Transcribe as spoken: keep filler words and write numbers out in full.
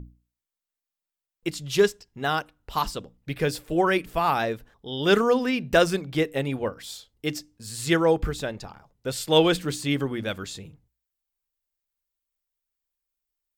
It's just not possible because four eighty-five literally doesn't get any worse. It's zero percentile, the slowest receiver we've ever seen.